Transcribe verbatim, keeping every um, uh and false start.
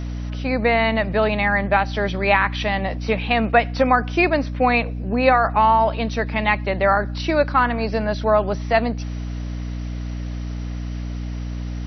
Cuban billionaire investors' reaction to him. But to Mark Cuban's point, we are all interconnected. There are two economies in this world with seventeen